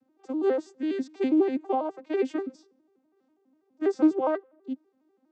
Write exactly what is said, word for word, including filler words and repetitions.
to list these kingly qualifications. This is what